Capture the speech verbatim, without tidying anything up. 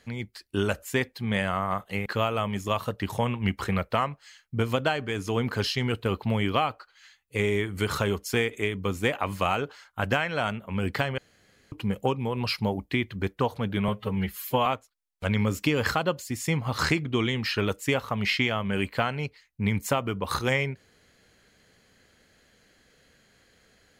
לצאת מהקרא למזרח התיכון מבחינתם, בוודאי באזורים קשים יותר כמו עיראק וכיוצא בזה, אבל עדיין לאמריקאים מאוד מאוד משמעותית בתוך מדינות המפרץ. אני מזכיר, אחד הבסיסים הכי גדולים של הצי החמישי האמריקני נמצא בבחריין.